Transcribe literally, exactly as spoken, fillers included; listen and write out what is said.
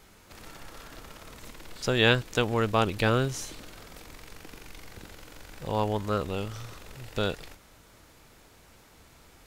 So yeah, don't worry about it, guys. Oh, I want that though. But